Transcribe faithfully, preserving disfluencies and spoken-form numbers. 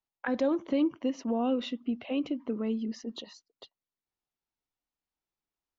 I don't think this wall should be painted the way you suggested.